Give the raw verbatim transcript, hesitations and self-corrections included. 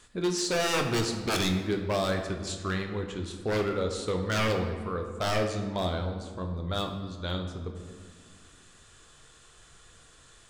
It is sad, this bidding goodbye to the stream which has floated us so merrily for a thousand miles from the mountains down to the